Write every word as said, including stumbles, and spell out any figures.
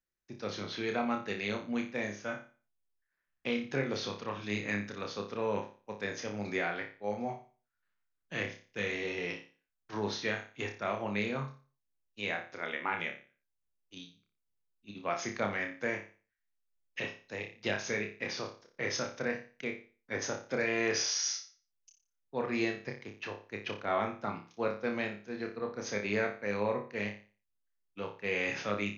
situación se hubiera mantenido muy tensa entre los otros, li- entre los otros potencias mundiales como este, Rusia y Estados Unidos y entre Alemania. Y, y básicamente este, ya ser esos, esas tres que, esas tres corrientes que, cho- que chocaban tan fuertemente, yo creo que sería peor que lo que es ahorita